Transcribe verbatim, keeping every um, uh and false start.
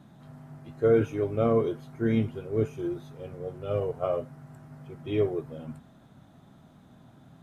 Because you'll know its dreams and wishes and will know how to deal with them.